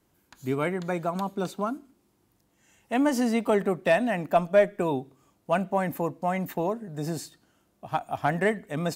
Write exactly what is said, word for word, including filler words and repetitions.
divided by gamma plus one. M S is equal to ten and compared to one point four, zero point four, this is one hundred, M S